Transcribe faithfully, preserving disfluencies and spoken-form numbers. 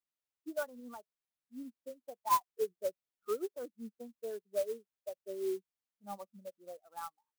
you know what I mean? Like, do you think that that is the truth, or do you think there's ways that they can almost manipulate around that?